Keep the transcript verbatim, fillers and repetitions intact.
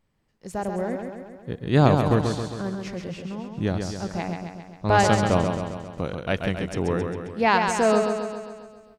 Is that a word? Yeah, of course. Untraditional? Yes. Okay. Unless I'm dumb, but I think it's a word. Yeah, so